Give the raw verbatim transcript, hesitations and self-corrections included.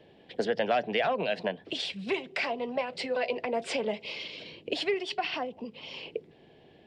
Das wird den Leuten die Augen öffnen. Ich will keinen Märtyrer in einer Zelle. Ich will dich behalten.